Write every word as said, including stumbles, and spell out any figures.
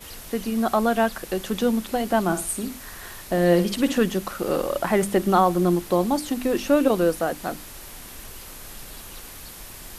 İstediğini alarak e, çocuğu mutlu edemezsin. E, hiçbir çocuk e, her istediğini aldığında mutlu olmaz. Çünkü şöyle oluyor zaten.